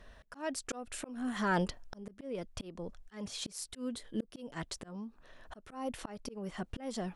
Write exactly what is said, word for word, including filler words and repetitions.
Cards dropped from her hand on the billiard table, and she stood looking at them, her pride fighting with her pleasure.